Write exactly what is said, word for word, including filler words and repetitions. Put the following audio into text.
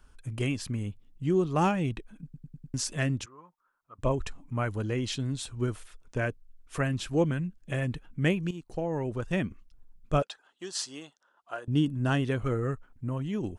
against me. You lied, Andrew, about my relations with that French woman and made me quarrel with him. But, you see, I need neither her nor you.